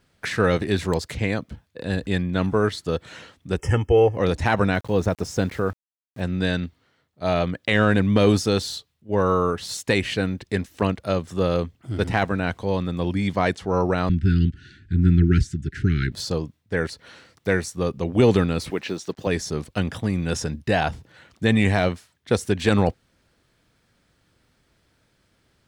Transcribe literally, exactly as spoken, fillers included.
of Israel's camp in Numbers. The the temple or the tabernacle is at the center, and then um, Aaron and Moses were stationed in front of the mm-hmm. the tabernacle, and then the Levites were around them, and then the rest of the tribes. So there's there's the, the wilderness, which is the place of uncleanness and death. Then you have just the general